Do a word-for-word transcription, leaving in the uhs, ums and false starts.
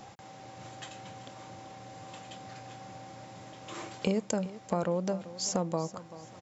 это порода собак